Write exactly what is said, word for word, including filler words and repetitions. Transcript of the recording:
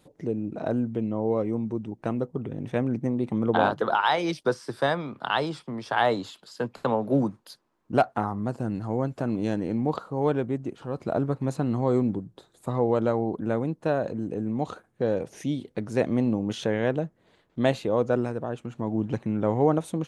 للقلب ان هو ينبض والكلام ده كله، يعني فاهم الاتنين بيكملوا بعض. هتبقى عايش بس فاهم، عايش مش عايش بس انت موجود. لا عامة هو انت يعني المخ هو اللي بيدي اشارات لقلبك مثلا ان هو ينبض، فهو لو لو انت ال- المخ فيه اجزاء منه مش شغالة، ماشي اه ده اللي هتبقى عايش مش موجود، لكن لو هو نفسه مش